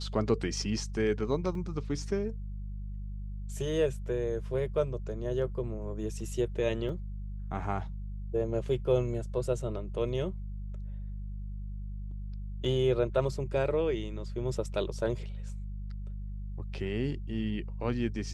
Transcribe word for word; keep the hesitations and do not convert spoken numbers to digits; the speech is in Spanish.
¿Cuánto te hiciste? ¿De dónde a dónde te fuiste? Sí, este, fue cuando tenía yo como diecisiete años. Ajá. Eh, me fui con mi esposa a San Antonio y rentamos un carro y nos fuimos hasta Los Ángeles. Ok, y oye,